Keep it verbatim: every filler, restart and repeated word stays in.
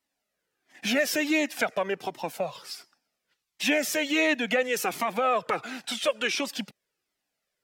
J'ai essayé de faire par mes propres forces. J'ai essayé de gagner sa faveur par toutes sortes de choses qui